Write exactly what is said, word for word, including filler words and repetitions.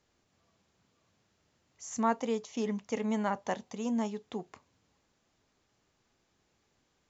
смотреть фильм терминатор три на ютуб